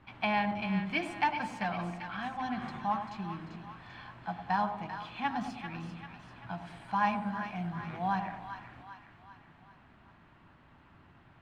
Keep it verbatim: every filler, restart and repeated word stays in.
And in this episode, I want to talk to you about the chemistry of fiber and water.